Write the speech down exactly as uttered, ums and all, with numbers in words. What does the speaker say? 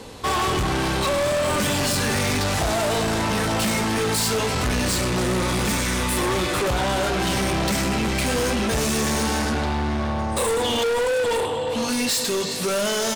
Stop that.